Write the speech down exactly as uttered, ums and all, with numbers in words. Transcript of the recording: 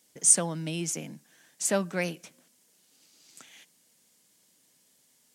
It's so amazing, so great.